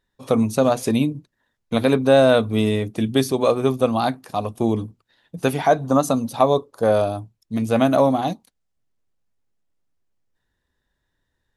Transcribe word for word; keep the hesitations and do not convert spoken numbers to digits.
اكتر من سبع سنين، الغالب ده ب- بتلبسه بقى، بتفضل معاك على طول. انت في حد مثلا من صحابك آه، من زمان قوي معاك؟